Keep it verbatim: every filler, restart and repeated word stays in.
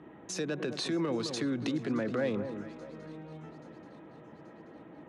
said that the tumor was too deep in my brain.